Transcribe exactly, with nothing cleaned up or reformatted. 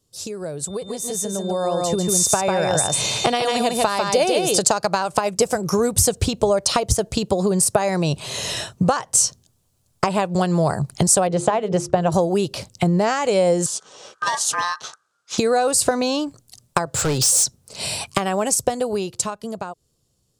heroes, witnesses, witnesses in the, in the world, world to inspire, inspire us. us. And I and only I had, had five, five days, days to talk about five different groups of people or types of people who inspire me. But I had one more. And so I decided to spend a whole week. And that is heroes for me are priests. And I want to spend a week talking about